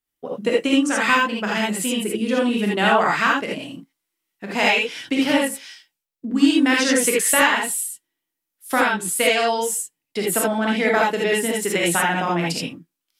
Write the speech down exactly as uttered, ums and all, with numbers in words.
that things are happening behind the scenes that you don't even know are happening, okay? Because we measure success from sales. Did someone want to hear about the business? Did they sign up on my team?